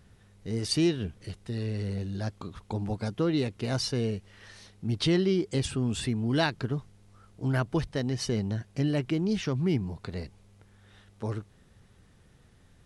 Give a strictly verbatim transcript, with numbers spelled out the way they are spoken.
Es decir, este, la convocatoria que hace Micheli es un simulacro, una puesta en escena en la que ni ellos mismos creen. Por